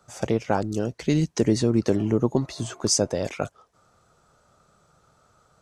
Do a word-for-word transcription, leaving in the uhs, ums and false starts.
a fare il ragno e credettero esaurito il loro compito su questa terra.